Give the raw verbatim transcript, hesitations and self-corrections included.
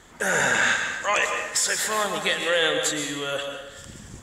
Right, so finally getting around to uh,